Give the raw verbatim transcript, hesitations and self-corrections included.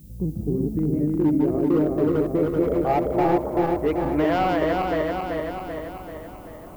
एक नया